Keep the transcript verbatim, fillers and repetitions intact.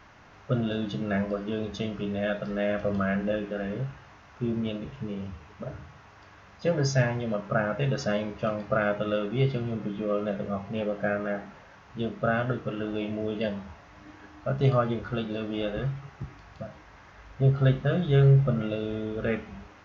phần lưu chừng năng của dương trên pin na tận naประมาณ đây cái đấy cứ miền này bạn chắc là sang nhưng mà pra tới là sang trong pra từ lời viết trong những video này được học nghe và càng là dương pra được phần lưu mùi dần có thể họ dương click lưu về đấy dương click tới dương phần lưu red